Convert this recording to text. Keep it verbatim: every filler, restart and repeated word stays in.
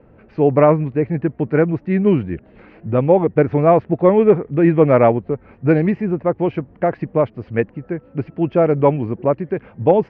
съобразно техните потребности и нужди. Да мога персонал спокойно да, да идва на работа, да не мисли за това какво ще, как си плаща сметките, да си получава редовно заплатите. Болницата